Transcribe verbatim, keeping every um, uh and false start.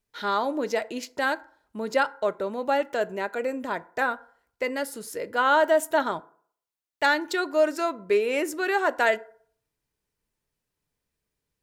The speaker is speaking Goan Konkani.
हांव म्हज्या इश्टांक म्हज्या ऑटोमोबाईल तज्ञाकडेन धाडटां तेन्ना सुसेगाद आसतां हांव. तांच्यो गरजो बेस बऱ्यो हाताळटां.